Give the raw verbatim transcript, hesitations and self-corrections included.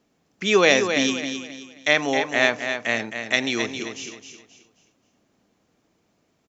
P O S B, M O F, and N U H.